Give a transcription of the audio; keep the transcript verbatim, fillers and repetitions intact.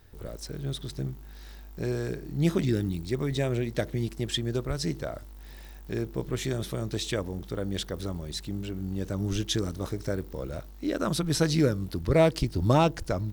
pracę, w związku z tym nie chodziłem nigdzie, powiedziałem, że i tak mnie nikt nie przyjmie do pracy i tak. Poprosiłem swoją teściową, która mieszka w Zamojskim, żeby mnie tam użyczyła dwa hektary pola i ja tam sobie sadziłem tu buraki, tu mak, tam